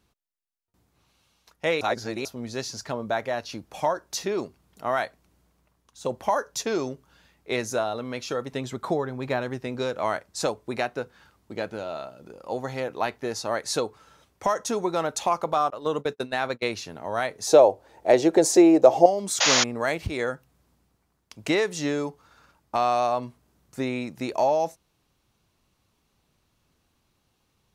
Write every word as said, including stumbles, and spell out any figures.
Hey, City Musicians coming back at you. Part two. All right. So part two is, uh, let me make sure everything's recording. We got everything good. All right. So we got the, we got the, the overhead like this. All right. So part two, we're going to talk about a little bit the navigation. All right. So as you can see, the home screen right here gives you um, the, the all